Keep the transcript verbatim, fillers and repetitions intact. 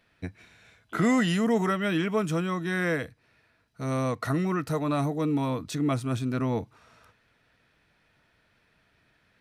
그 이후로 그러면 일본 전역에 어, 강물을 타거나 혹은 뭐 지금 말씀하신 대로